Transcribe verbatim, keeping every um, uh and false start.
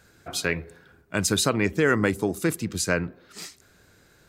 And so suddenly Ethereum may fall fifty percent,